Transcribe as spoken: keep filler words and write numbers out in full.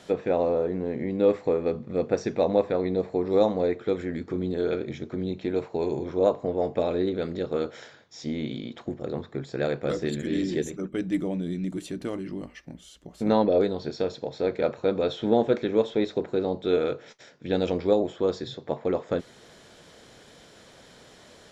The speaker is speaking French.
va faire euh, une, une offre, va, va passer par moi faire une offre aux joueurs. Moi avec l'offre, je vais lui communiquer, euh, je vais communiquer l'offre aux joueurs. Après on va en parler. Il va me dire euh, s'il trouve par exemple que le salaire est pas Ouais, assez parce que élevé, s'il y a les, ça des doit pas être des grands né- négociateurs, les joueurs, je pense. C'est pour ça. non, bah oui, non, c'est ça, c'est pour ça qu'après, bah, souvent en fait, les joueurs, soit ils se représentent euh, via un agent de joueur, ou soit c'est sur parfois leur famille